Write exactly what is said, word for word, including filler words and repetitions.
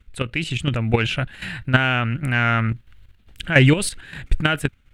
пятьсот тысяч, ну там больше, на, на iOS, пятнадцать